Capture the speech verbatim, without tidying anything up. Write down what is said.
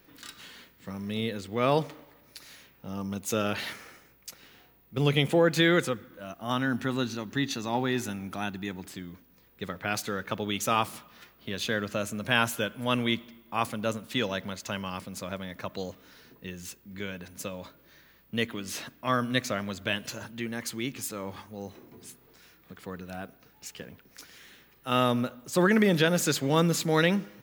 From me as well. Um, it's uh, been looking forward to. It's an uh, honor and privilege to preach as always, and glad to be able to give our pastor a couple weeks off. He has shared with us in the past that one week often doesn't feel like much time off, and so having a couple is good. And so Nick was arm, Nick's arm was bent due next week, so we'll look forward to that. Just kidding. Um, so we're going to be in Genesis one this morning.